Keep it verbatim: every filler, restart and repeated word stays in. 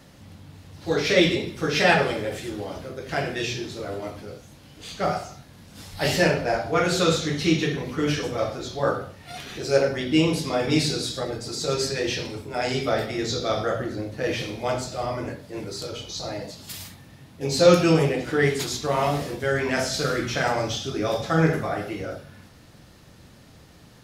foreshadowing, foreshadowing, if you want, of the kind of issues that I want to discuss. I said that what is so strategic and crucial about this work is that it redeems mimesis from its association with naive ideas about representation, once dominant in the social sciences. In so doing, it creates a strong and very necessary challenge to the alternative idea